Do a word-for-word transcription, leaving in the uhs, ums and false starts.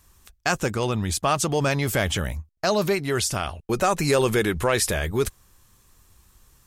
Ethical and responsible manufacturing. Elevate your style without the elevated price tag with